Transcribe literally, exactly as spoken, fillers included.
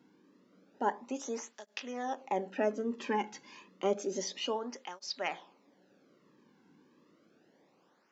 But this is a clear and present threat as is shown elsewhere.